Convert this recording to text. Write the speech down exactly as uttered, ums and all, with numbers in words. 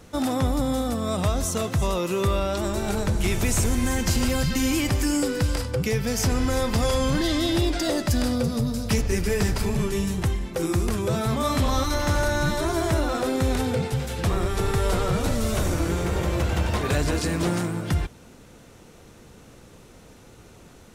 सफरुआ केबे सुना झियटी तू केबे सुना भौणी टे तू केते बेले पुणी तू आमा राजा जेमा